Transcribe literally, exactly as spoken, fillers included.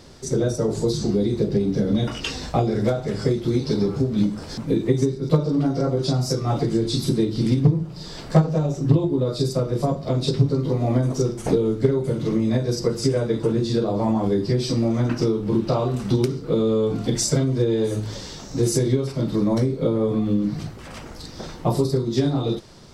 Sau fost fugărite pe internet, alergate, hăituite de public. Toată lumea întreabă ce a însemnat exercițiul de echilibru. Cartea, blogul acesta, de fapt, a început într-un moment uh, greu pentru mine, despărțirea de colegii de la Vama Veche și un moment uh, brutal, dur, uh, extrem de, de serios pentru noi. Uh, a fost Eugen alături